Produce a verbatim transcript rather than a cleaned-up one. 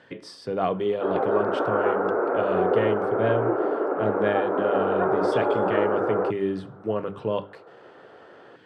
So that'll be at like a lunchtime uh, game for them. And then uh, the second game, I think, is one o'clock